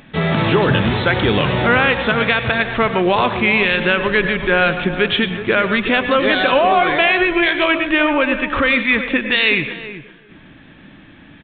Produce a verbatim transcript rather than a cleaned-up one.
Jordan Seculo. All right, so we got back from Milwaukee, and uh, we're going to do uh, convention uh, recap, Logan. Yeah, or maybe we are going to do what is the craziest ten days.